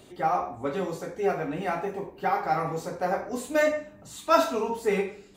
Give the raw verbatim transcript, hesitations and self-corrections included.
क्या वजह हो सकती है, अगर नहीं आते तो क्या कारण हो सकता है, उसमें स्पष्ट रूप से